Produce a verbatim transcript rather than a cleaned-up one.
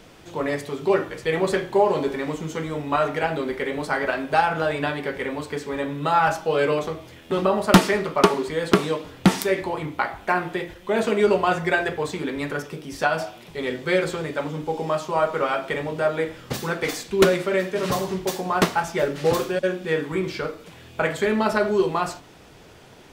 con estos golpes. Tenemos el core, donde tenemos un sonido más grande, donde queremos agrandar la dinámica, queremos que suene más poderoso. Nos vamos al centro para producir el sonido seco, impactante, con el sonido lo más grande posible, mientras que quizás en el verso necesitamos un poco más suave, pero queremos darle una textura diferente. Nos vamos un poco más hacia el borde del, del rimshot para que suene más agudo, más